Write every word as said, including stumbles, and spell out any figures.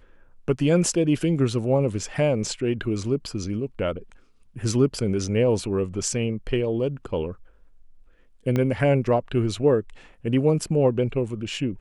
But the unsteady fingers of one of his hands strayed to his lips as he looked at it. His lips and his nails were of the same pale lead color. And then the hand dropped to his work, and he once more bent over the shoe.